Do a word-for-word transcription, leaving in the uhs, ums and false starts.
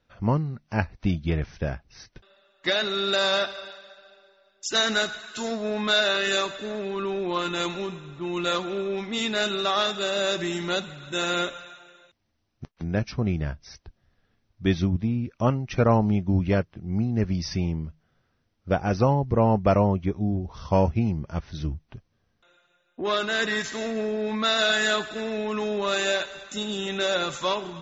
همان عهدی گرفته است. کلا سنكتب ما يقول ونمد له من العذاب مدا. نه چنین است، به زودی آن چرا میگوید می نویسیم و عذاب را برای او خواهیم افزود. و نرثه ما یقول و یأتینا فردا.